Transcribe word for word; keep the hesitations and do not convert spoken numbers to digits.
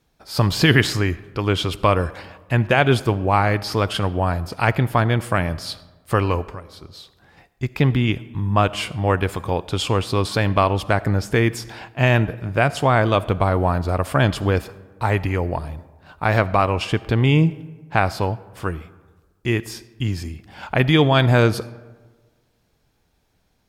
some seriously delicious butter. And that is the wide selection of wines I can find in France for low prices. It can be much more difficult to source those same bottles back in the States, and that's why I love to buy wines out of France with Ideal Wine. I have bottles shipped to me, hassle-free. It's easy. Ideal Wine has